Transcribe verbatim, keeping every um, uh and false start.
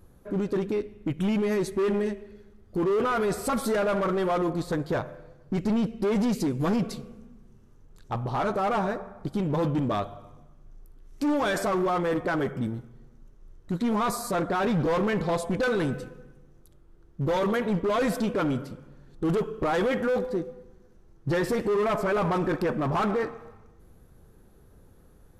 पूरी तरीके इटली में है, स्पेन में कोरोना में सबसे ज्यादा मरने वालों की संख्या इतनी तेजी से वही थी। अब भारत आ रहा है लेकिन बहुत दिन बाद। क्यों ऐसा हुआ अमेरिका में, इटली में? क्योंकि वहां सरकारी गवर्नमेंट हॉस्पिटल नहीं थी, गवर्नमेंट इंप्लॉइज की कमी थी। तो जो प्राइवेट लोग थे जैसे ही कोरोना फैला बंद करके अपना भाग गए।